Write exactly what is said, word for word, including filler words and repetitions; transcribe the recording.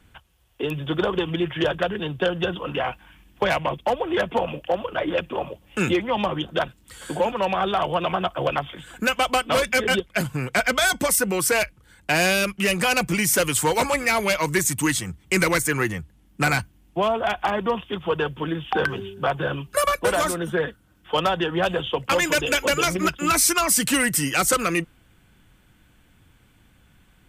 in together with the military are gathering intelligence on their whereabouts. Omo ye promo, omo na ye promo. Ye nyoma with that. Because omo no allow one man one office. No, but but very possible, sir. Um, the Ghana Police Service for one more aware of this situation in the Western region. Nana. Well, I, I don't speak for the police service, but um, no, but what I want to say for now, we had the support. I mean, the, the, the, the, the national security. As some